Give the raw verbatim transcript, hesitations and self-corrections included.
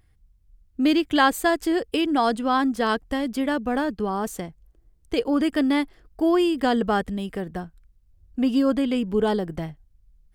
मेरी क्लासा च एह् नौजोआन जागत ऐ जेह्ड़ा बड़ा दुआस ऐ ते ओह्दे कन्नै कोई गल्ल बात नेईं करदा। मिगी ओह्दे लेई बुरा लगदा ऐ।